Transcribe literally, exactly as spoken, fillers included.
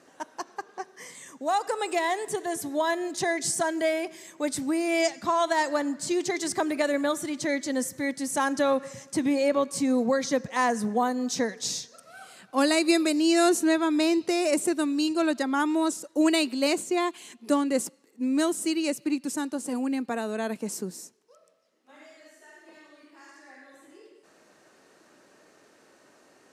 Welcome again to this One Church Sunday, which we call that when two churches come together, Mill City Church and Espiritu Santo, to be able to worship as one church. Hola y bienvenidos nuevamente. Este domingo lo llamamos una iglesia donde Mill City y Espíritu Santo se unen para adorar a Jesús.